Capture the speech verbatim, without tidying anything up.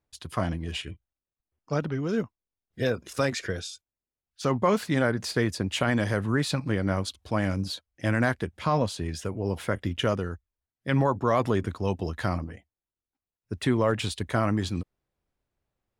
defining issue. Glad to be with you. Yeah, thanks, Chris. So both the United States and China have recently announced plans and enacted policies that will affect each other and more broadly, the global economy. The two largest economies in the